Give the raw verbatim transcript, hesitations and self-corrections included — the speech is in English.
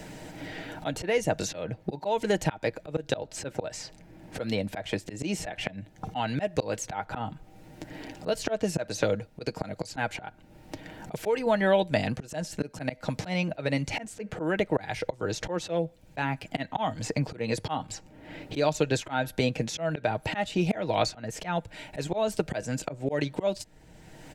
On today's episode, we'll go over the topic of adult syphilis from the infectious disease section on med bullets dot com. Let's start this episode with a clinical snapshot. A forty-one-year-old man presents to the clinic complaining of an intensely pruritic rash over his torso, back, and arms, including his palms. He also describes being concerned about patchy hair loss on his scalp, as well as the presence of warty growths.